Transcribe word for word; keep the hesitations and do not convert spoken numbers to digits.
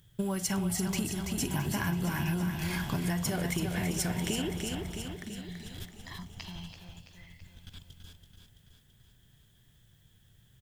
Mua trong siêu thị thì chị cảm giác an toàn hơn, còn ra chợ thì phải chọn kỹ.